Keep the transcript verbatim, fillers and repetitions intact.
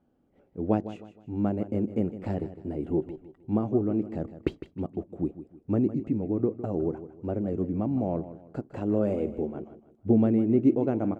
wach mane en en kar Nairobi ma hulo ni kar pi ma okwe mane ipimo godo aora mar Nairobi mamol kakalo e bomano bomani nigi oganda ma